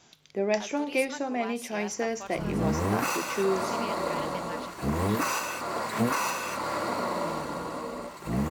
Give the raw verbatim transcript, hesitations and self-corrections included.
The restaurant gave so many choices that it was hard to choose.